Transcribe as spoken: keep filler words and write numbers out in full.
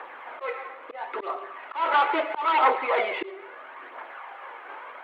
هذا في الصلاة أو في أي شيء.